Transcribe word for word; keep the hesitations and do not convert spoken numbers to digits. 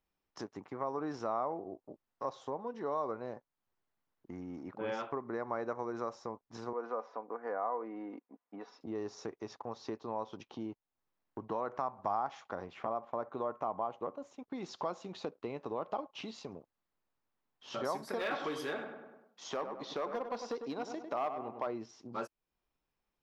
você tem que valorizar o, o- a sua mão de obra, né? E, e com esse É, problema aí da valorização, desvalorização do real e, e, esse, e esse esse conceito nosso de que o dólar tá baixo, cara. A gente fala, fala que o dólar tá baixo, o dólar tá cinco, e- quase cinco e setenta, o dólar tá altíssimo. Isso tá é algo que cinco, era, é, pois é. isso é algo, isso é algo que era pra ser inaceitável num país. Mas